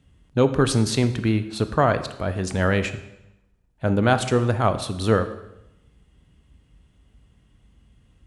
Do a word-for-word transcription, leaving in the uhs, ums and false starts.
No person seemed to be surprised by his narration, and the master of the house observed,